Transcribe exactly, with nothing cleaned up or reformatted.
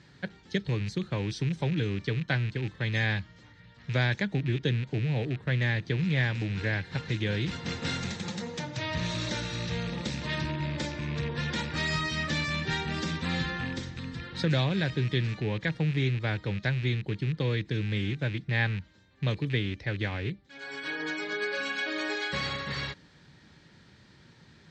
chấp thuận xuất khẩu súng phóng lựu chống tăng cho Ukraine, và các cuộc biểu tình ủng hộ Ukraine chống Nga bùng ra khắp thế giới. Sau đó là tường trình của các phóng viên và cộng tác viên của chúng tôi từ Mỹ và Việt Nam. Mời quý vị theo dõi.